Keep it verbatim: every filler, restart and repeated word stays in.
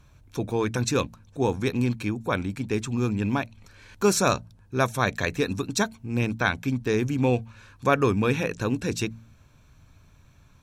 Phục hồi tăng trưởng của Viện Nghiên cứu Quản lý Kinh tế Trung ương nhấn mạnh, cơ sở là phải cải thiện vững chắc nền tảng kinh tế vi mô và đổi mới hệ thống thể chế